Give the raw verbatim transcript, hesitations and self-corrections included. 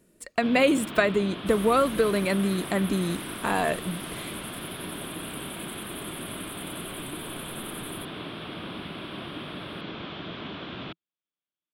amazed by the, the world building and the and the uh,